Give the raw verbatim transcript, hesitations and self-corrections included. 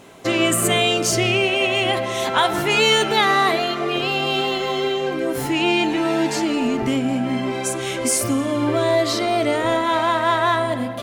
De sentir a vida em mim, o Filho de Deus, estou a gerar.